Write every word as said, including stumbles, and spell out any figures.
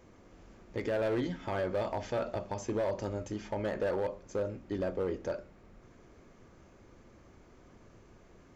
The gallery, however, offered a possible alternative format that wasn't elaborated.